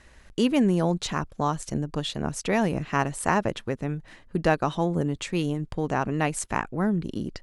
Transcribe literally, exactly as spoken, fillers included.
Even the old chap lost in the bush in Australia had a savage with him who dug a hole in a tree and pulled out a nice fat worm to eat.